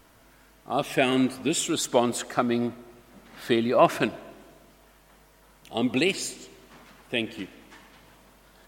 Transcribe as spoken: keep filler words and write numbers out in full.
I found this response coming fairly often. I'm blessed, thank you.